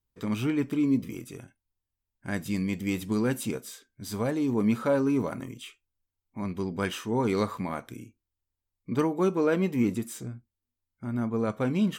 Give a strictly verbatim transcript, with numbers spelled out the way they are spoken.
Там жили три медведя. Один медведь был отец, звали его Михаил Иванович. Он был большой и лохматый. Другой была медведица. Она была поменьше